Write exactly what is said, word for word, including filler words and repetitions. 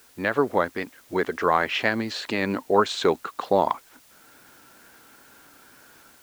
Never wipe it with a dry chamois skin or silk cloth.